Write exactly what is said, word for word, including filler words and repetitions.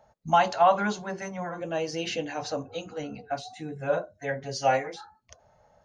Might others within your organization have some inkling as to the their desires?